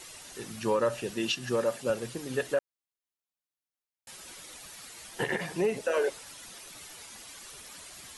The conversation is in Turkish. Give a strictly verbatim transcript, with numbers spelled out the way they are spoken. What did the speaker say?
coğrafya, değişik coğrafyalardaki milletler. Neyse abi.